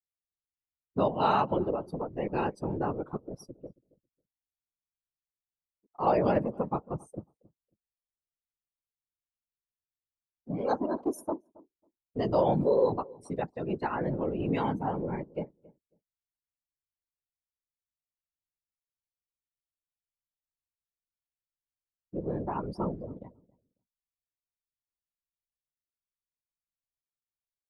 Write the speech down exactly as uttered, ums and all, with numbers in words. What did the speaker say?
너가 먼저 맞춰봐. 내가 정답을 갖고 있을게. 어, 이번에 또 바꿨어. 응, 나 생각했어. 근데 너무 막 집약적이지 않은 걸로 유명한 사람으로 할게. 이분은 남성분이야.